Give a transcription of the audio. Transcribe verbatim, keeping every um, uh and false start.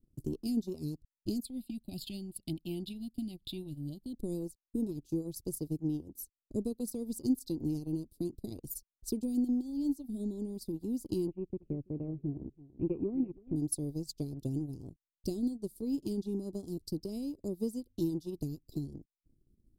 With the Angie app, answer a few questions and Angie will connect you with local pros who match your specific needs, or book a service instantly at an upfront price. So join the millions of homeowners who use Angie to care for their home and get your next home service job done well. Download the free Angie mobile app today or visit Angie dot com.